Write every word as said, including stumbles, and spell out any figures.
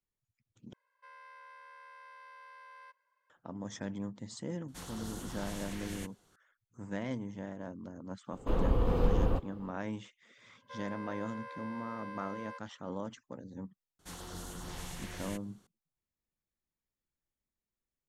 A Machadinho o terceiro, quando já era meio velho, já era na, na sua fase adulta, já tinha mais, já era maior do que uma baleia cachalote, por exemplo. Então,